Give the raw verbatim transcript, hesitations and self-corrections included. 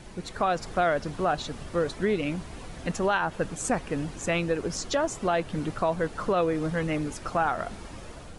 which caused Clara to blush at the first reading, and to laugh at the second, saying that it was just like him to call her Chloe when her name was Clara.